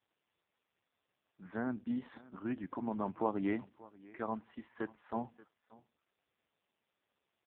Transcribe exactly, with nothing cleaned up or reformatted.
vingt bis rue du Commandant Poirier, quarante-six sept cents